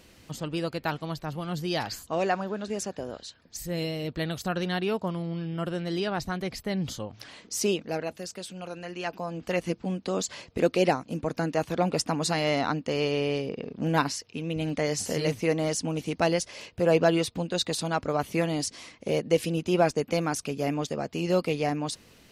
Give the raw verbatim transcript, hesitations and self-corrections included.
Os olvido, ¿qué tal? ¿Cómo estás? Buenos días. Hola, muy buenos días a todos. Se, pleno extraordinario con un orden del día bastante extenso. Sí, la verdad es que es un orden del día con trece puntos, pero que era importante hacerlo, aunque estamos eh, ante unas inminentes sí. elecciones municipales, pero hay varios puntos que son aprobaciones eh, definitivas de temas que ya hemos debatido, que ya hemos